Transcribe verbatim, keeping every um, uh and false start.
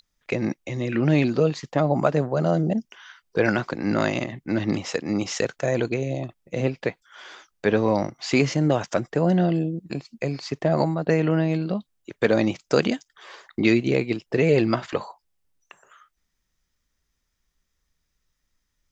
que en, en el uno y el dos el sistema de combate es bueno también, pero no es, no es, no es ni, cer- ni cerca de lo que es el tres. Pero sigue siendo bastante bueno el, el- el sistema de combate del uno y el dos, y- pero en historia yo diría que el tres es el más flojo.